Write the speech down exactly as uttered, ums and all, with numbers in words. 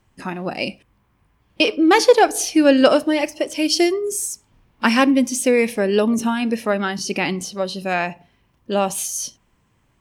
kind of way. It measured up to a lot of my expectations. I hadn't been to Syria for a long time before I managed to get into Rojava last